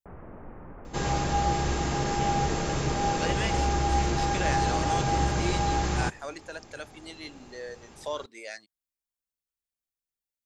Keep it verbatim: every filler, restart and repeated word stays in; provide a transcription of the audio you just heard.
طيب ماشي مفيش مشكلة، يعني لو هنقعد يومين يبقى حوالي تلات آلاف جنيه لل- للفرد يعني.